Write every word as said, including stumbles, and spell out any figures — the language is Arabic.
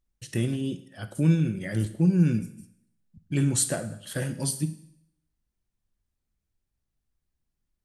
تاني اكون يعني يكون للمستقبل، فاهم قصدي؟